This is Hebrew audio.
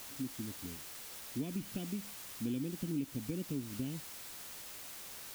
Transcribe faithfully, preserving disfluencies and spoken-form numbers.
תשומת לב. וואבי סאבי מלמד אותנו לקבל את העובדה